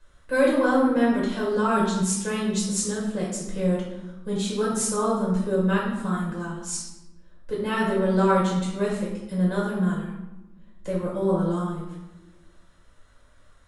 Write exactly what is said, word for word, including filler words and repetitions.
Gerda well remembered how large and strange the snowflakes appeared when she once saw them through a magnifying glass, but now they were large and terrific in another manner. They were all alive.